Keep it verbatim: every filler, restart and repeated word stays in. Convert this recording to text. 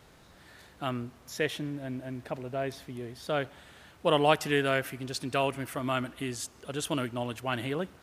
um, session and, and couple of days for you. So what I'd like to do, though, if you can just indulge me for a moment, is I just want to acknowledge Wayne Healy.